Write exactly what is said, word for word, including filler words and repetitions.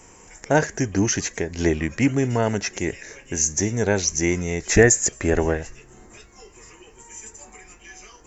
Ах ты душечка, для любимой мамочки, с день рождения, часть первая.